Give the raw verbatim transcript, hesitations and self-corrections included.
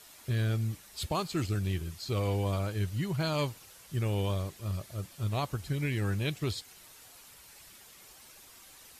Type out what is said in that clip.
and sponsors are needed. So uh, if you have, you know, uh, uh, an opportunity or an interest